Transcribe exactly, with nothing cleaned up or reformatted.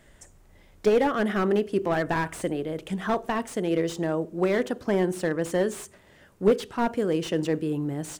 Data on how many people are vaccinated can help vaccinators know where to plan services, which populations are being missed,